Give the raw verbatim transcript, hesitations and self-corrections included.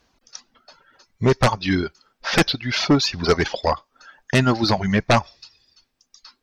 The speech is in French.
Mais pardieu, faites du feu si vous avez froid, et ne vous enrhumez pas.